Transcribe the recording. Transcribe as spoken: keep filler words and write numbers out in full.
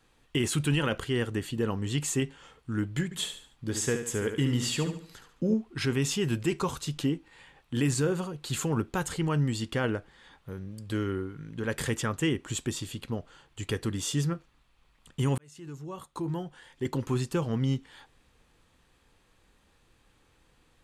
Et soutenir la prière des fidèles en musique, c'est le but de cette émission où je vais essayer de décortiquer les œuvres qui font le patrimoine musical de, de la chrétienté et plus spécifiquement du catholicisme. Et on va essayer de voir comment les compositeurs ont mis